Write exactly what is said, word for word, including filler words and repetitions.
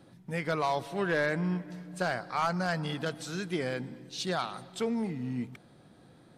那个老妇人在阿难尼的指点下，终于